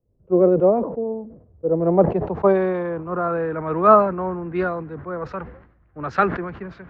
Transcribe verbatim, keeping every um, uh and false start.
lugar de trabajo, pero menos mal que esto fue en hora de la madrugada, no en un día donde puede pasar un asalto, imagínense.